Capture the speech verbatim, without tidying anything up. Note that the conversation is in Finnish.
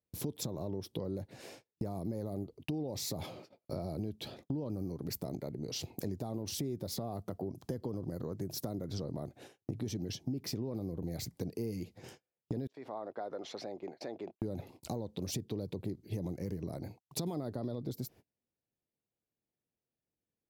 futsal-alustoille. Ja meillä on tulossa ää, nyt luonnonnurmistandardi myös. Eli tämä on ollut siitä saakka, kun tekonurmia ruvettiin standardisoimaan, niin kysymys, miksi luonnonnurmia sitten ei. Ja nyt FIFA on käytännössä senkin, senkin työn aloittanut. Siitä tulee toki hieman erilainen. Samaan aikaan meillä on tietysti